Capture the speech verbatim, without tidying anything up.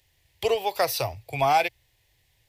provocação, com uma área